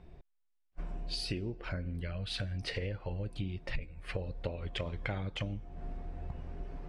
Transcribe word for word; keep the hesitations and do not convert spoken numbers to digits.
小朋友尚且可以停課待在家中